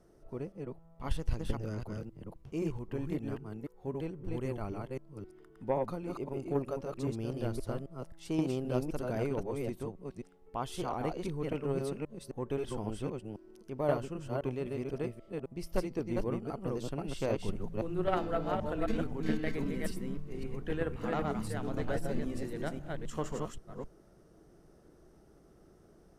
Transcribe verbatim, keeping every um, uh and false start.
করে এরকম পাশে থাকে এই হোটেলটির নাম হোটেল ভোরের আলা বকখালি এবং কলকাতার যে মেইন রাস্তা সেই মেইন রাস্তার গায়ে অবস্থিত। পাশে আরেকটি হোটেল রয়েছে হোটেল সংযোগ। এবার আসুন হোটেলের ভিতরে বিস্তারিত বিবরণ আপনাদের সামনে শেয়ার করি। বন্ধুরা আমরা বকখালি হোটেলটাকে নিয়েছি, এই হোটেলের ভাড়া হচ্ছে আমাদের কাছে নিয়েছে যেটা ছশো টাকা।